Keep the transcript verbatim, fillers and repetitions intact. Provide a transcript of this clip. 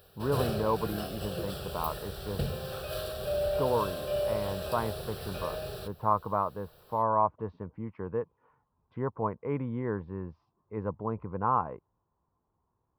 really nobody even thinks about. It's just stories and science fiction books that talk about this far off distant future that, to your point, eighty years is is a blink of an eye.